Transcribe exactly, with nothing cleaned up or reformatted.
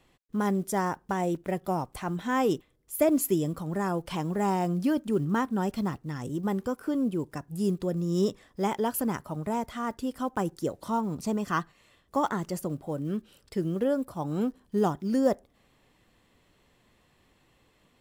มันจะไปประกอบทำให้เส้นเสียงของเราแข็งแรงยืดหยุ่นมากน้อยขนาดไหนมันก็ขึ้นอยู่กับยีนตัวนี้และลักษณะของแร่ธาตุที่เข้าไปเกี่ยวข้องใช่ไหมคะก็อาจจะส่งผลถึงเรื่องของหลอดเลือด